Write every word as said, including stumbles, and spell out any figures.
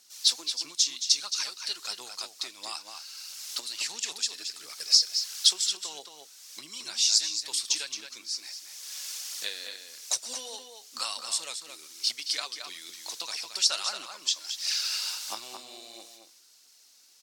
そこに気持ち血が通ってるかどうかっていうのは当然表情として出てくるわけです。そうすると耳が自然とそちらに向くんですね。えー、心がおそらく響き合うということがひょっとしたらあるのかもしれない。あのー